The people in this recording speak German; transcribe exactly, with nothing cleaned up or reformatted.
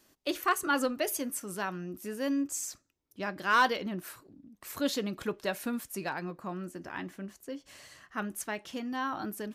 Ich fasse mal so ein bisschen zusammen. Sie sind ja gerade in den frisch in den Club der fünfziger angekommen, sind einundfünfzig, haben zwei Kinder und sind